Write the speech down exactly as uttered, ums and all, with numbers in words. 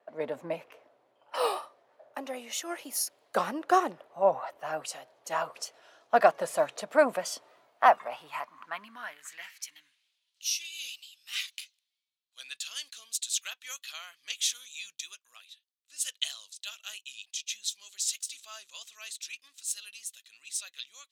Got rid of Mick. And are you sure he's gone, gone? Oh, without a doubt. I got the cert to prove it. Ever he hadn't many miles left in him. Janie Mac. When the time comes to scrap your car, make sure you do it right. Visit elves dot I E to choose from over sixty-five authorised treatment facilities that can recycle your